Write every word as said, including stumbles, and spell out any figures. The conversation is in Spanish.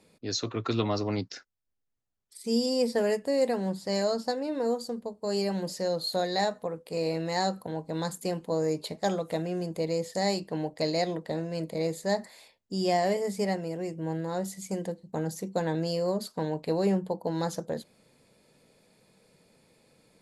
Y eso creo que es lo más bonito. Sí, sobre todo ir a museos. A mí me gusta un poco ir a museos sola porque me da como que más tiempo de checar lo que a mí me interesa y como que leer lo que a mí me interesa y a veces ir a mi ritmo, ¿no? A veces siento que cuando estoy con amigos como que voy un poco más apresurada